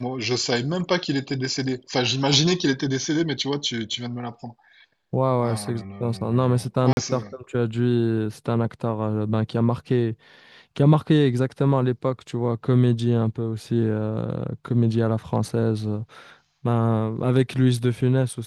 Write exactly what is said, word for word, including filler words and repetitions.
Moi, je savais même pas qu'il était décédé. Enfin, j'imaginais qu'il était décédé, mais tu vois, tu, tu viens de me l'apprendre. Ouais, ouais, c'est Ah là là exactement là ça. là Non, mais là. c'est un Ouais, c'est... acteur, comme tu as dit, c'est un acteur euh, ben, qui a marqué, qui a marqué exactement à l'époque, tu vois, comédie un peu aussi, euh, comédie à la française. euh, ben, avec Louis de Funès